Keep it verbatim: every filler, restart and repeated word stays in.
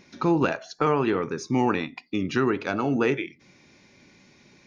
collapsed earlier this morning, injuring an old lady.